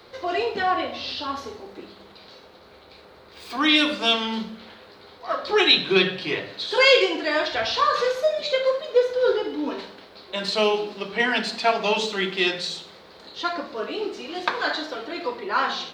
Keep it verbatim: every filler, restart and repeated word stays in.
Părinte are șase copii. Three of them are pretty good kids. Trei dintre ăștia șase sunt niște copii destul de buni. And so the parents tell those three kids, așa că părinții le spun acestor trei copilași,